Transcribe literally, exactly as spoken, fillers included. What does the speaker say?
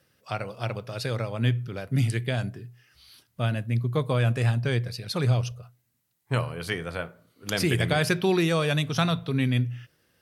arvo, arvotaan seuraava nyppylä, että mihin se kääntyy, vaan että niin kuin koko ajan tehdään töitä siellä. Se oli hauskaa. Joo, ja siitä se lempinimi. Siitä kai se tuli joo, ja niin kuin sanottu, niin, niin